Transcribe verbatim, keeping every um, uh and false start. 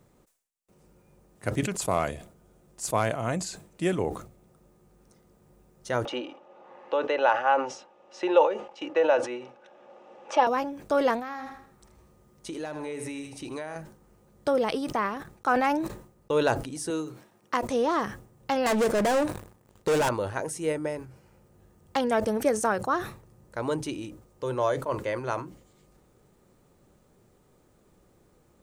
Kapitel zwei. zwei eins Dialog. Chào chị, tôi tên là Hans. Xin lỗi, chị tên là gì? Chào anh, tôi là Nga. Chị làm nghề gì, chị Nga? Tôi là y tá, còn anh? Tôi là kỹ sư. À thế à? Anh làm việc ở đâu? Tôi làm ở hãng xi em en. Anh nói tiếng Việt giỏi quá. Cảm ơn chị, tôi nói còn kém lắm.